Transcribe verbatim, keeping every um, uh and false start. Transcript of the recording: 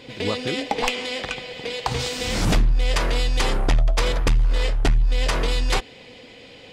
Waktu